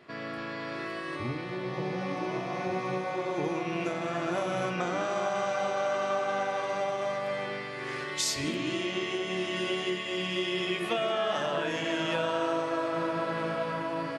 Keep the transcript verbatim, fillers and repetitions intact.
Shivaya.